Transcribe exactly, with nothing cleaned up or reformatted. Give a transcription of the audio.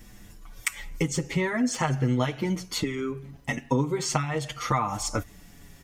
Its appearance has been likened to an oversized cross of